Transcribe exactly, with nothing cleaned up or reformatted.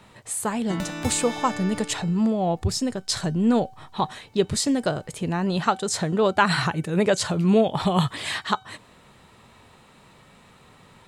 silent 不说话的那个沉默，不是那个承诺，也不是那个铁达尼号就沉入大海的那个沉默。好，